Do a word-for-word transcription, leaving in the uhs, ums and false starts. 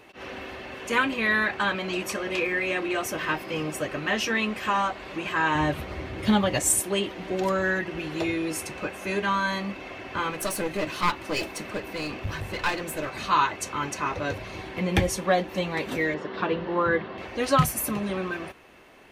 Down here um, in the utility area, we also have things like a measuring cup. We have kind of like a slate board we use to put food on. Um, it's also a good hot plate to put thing, the items that are hot on top of. And then this red thing right here is a cutting board. There's also some aluminum